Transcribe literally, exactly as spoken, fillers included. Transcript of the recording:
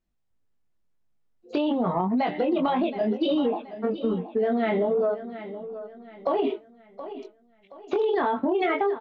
จริงเหรอแบบไม่มาเห็นบางที่อืมอืมเรื่องงานเรื่องเรื่องโอ้ยจริงเหรอนี่นาต้อง